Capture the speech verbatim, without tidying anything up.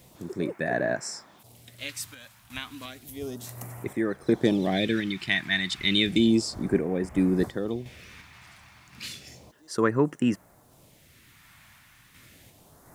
Complete badass. Expert mountain bike village. If you're a clip-in rider and you can't manage any of these, you could always do the turtle. So I hope these